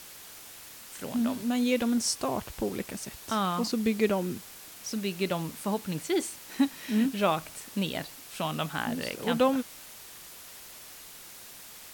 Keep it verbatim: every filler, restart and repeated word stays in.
från mm, dem. Man ger dem en start på olika sätt. Ja. Och så bygger de så bygger de förhoppningsvis mm. rakt ner från de här kanterna. Och de